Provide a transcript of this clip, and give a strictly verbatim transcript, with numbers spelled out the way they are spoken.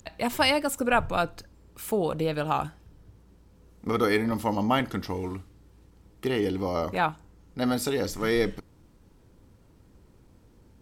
Jag, jag är ganska bra på att få det jag vill ha. Men då är det någon form av mind control grej eller vad? Ja. Nej men seriöst, vad är